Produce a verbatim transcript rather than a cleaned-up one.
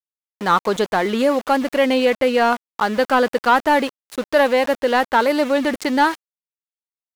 நான் கொஞ்சம் தள்ளியே உட்காந்துக்கிறேனே ஏட்டையா, அந்த காலத்து காத்தாடி, சுத்துற வேகத்துல தலையில விழுந்துடுச்சுன்னா?